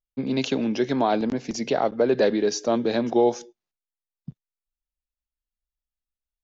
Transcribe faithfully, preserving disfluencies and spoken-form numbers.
اینه که اونجا که معلم فیزیک اول دبیرستان بهم گفت